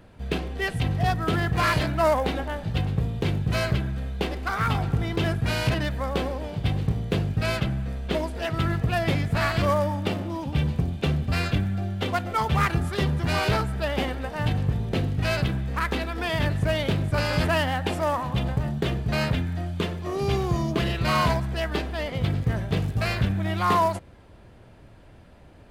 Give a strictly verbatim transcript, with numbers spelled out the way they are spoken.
This everybody knows now. They call me Mister Pitiful. Most every place I go, but nobody seems to understand now. How can a man sing such a sad song? Ooh, when he lost everything, when he lost